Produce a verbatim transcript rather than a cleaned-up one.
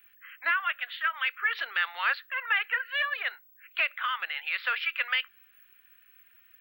Now I can sell my prison memoirs and make a zillion. Get Carmen in here so she can make...